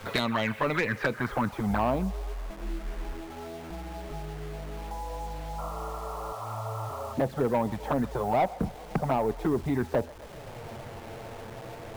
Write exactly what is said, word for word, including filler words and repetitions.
down right in front of it and set this one to nine. Next, we're going to turn it to the left, come out with two repeaters set